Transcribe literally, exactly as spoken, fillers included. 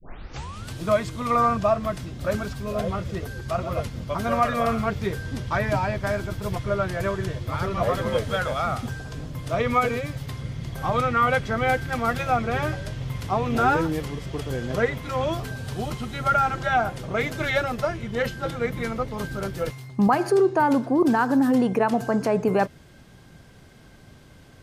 ಇದು ಹೈಸ್ಕೂಲ್ಗಳನ್ನು ಬಾರ್ ಮಾಡಿಸಿ, ಪ್ರೈಮರಿ ಸ್ಕೂಲ್ಗಳನ್ನು ಮಾಡಿಸಿ, ಬಾರ್ಗಳು ಅಂಗನವಾಡಿಗಳನ್ನು ಮಾಡಿಸಿ, ಆಯಾ ಆಯಾ ಕಾರ್ಯಕರ್ತರು ಮಕ್ಕಳೆಲ್ಲ ಎಡೆ ಹೊಡಿಲಿ. ದಯಮಾಡಿ ಅವನ ನಾಳೆ ಕ್ಷಮೆ ಯಾಚನೆ ಮಾಡಲಿಲ್ಲ ಅಂದ್ರೆ ಅವನ್ನ ರೈತರು ಊರು ಸುದ್ದಿ ಬೇಡ, ನಮಗೆ ರೈತರು ಏನು ಅಂತ ಈ ದೇಶದಲ್ಲಿ ರೈತರು ಏನಂತ ತೋರಿಸ್ತಾರೆ ಅಂತ ಹೇಳಿ. ಮೈಸೂರು ತಾಲೂಕು ನಾಗನಹಳ್ಳಿ ಗ್ರಾಮ ಪಂಚಾಯಿತಿ ವ್ಯಾಪ್ತಿ